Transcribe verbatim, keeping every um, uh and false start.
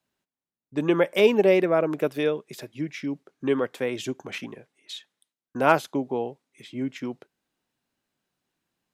De nummer één reden waarom ik dat wil, is dat YouTube nummer twee zoekmachine is. Naast Google is YouTube